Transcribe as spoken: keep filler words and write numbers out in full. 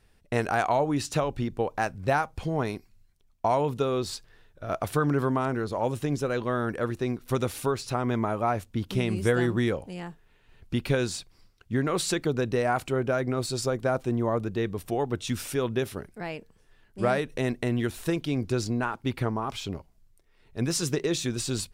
And I always tell people at that point, all of those uh, affirmative reminders, all the things that I learned, everything for the first time in my life became very them. real. Yeah. Because you're no sicker the day after a diagnosis like that than you are the day before, but you feel different. Right. Yeah. Right? And and your thinking does not become optional. And this is the issue. This is